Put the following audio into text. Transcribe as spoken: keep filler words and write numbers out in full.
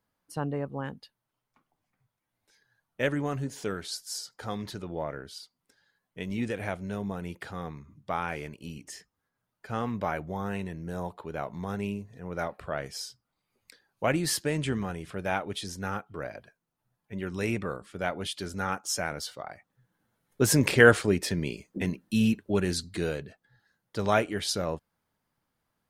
Sunday of Lent. Everyone who thirsts, come to the waters. And you that have no money, come, buy and eat. Come, buy wine and milk without money and without price. Why do you spend your money for that which is not bread, and your labor for that which does not satisfy? Listen carefully to me and eat what is good. Delight yourself